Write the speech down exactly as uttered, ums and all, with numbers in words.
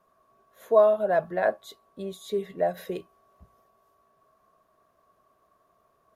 Foire la Blatche, y chef la fée.